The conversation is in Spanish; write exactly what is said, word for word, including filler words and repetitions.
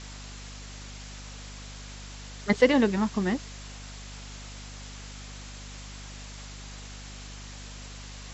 ¿En serio es lo que más comes?